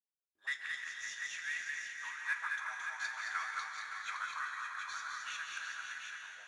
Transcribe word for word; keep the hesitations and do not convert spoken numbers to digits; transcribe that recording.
L'église est située dans le département français des Lot, sur la commune de Saint-Michel.